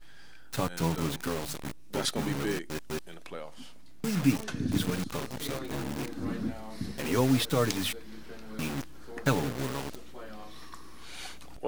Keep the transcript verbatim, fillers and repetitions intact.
Talk to all those girls. That's going to be big in the playoffs. B is what he called himself. And he always started his hello world.